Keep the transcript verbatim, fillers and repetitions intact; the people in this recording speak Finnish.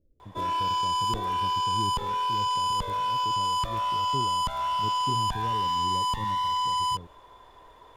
vielä isompi se Houston jostain rotin, että sellaisia juttuja tulee, mutta kyllähän se jälleen niille ennen kaikkea sitten